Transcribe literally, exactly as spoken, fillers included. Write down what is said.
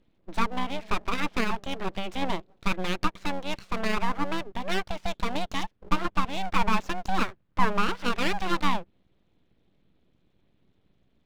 जब मेरी सत्रह साल की भतीजी ने कर्नाटक संगीत समारोह में बिना किसी कमी के बेहतरीन प्रदर्शन किया तो मैं हैरान रह गई।